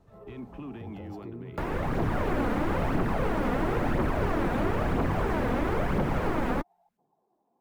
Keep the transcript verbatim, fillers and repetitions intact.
Including you and me.